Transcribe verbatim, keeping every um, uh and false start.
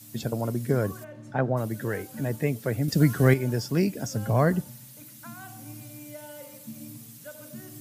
which I don't want to be good. I want to be great. And I think for him to be great in this league as a guard,